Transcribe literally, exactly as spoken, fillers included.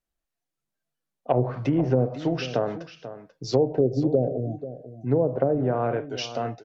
Auch dieser Zustand sollte wieder um nur drei Jahre Bestand